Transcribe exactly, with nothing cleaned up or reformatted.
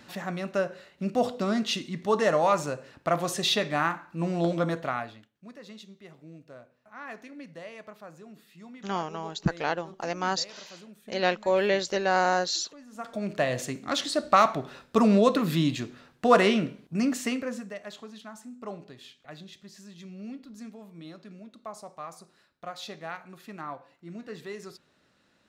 ferramenta importante e poderosa para você chegar num longa-metragem. Muita gente me pergunta, ah, eu tenho una idea para hacer un filme. No, no, está claro. Además, el alcohol es de las... As coisas acontecem. Acho que isso é papo para um outro vídeo. Porém, nem sempre as, ideias, as coisas nascem prontas. A gente precisa de muito desenvolvimento e muito passo a passo para chegar no final. E muitas vezes eu